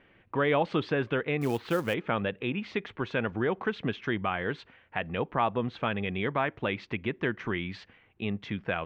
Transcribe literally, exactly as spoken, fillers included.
Gray also says their annual survey found that eighty-six percent of real Christmas tree buyers had no problems finding a nearby place to get their trees in two thousand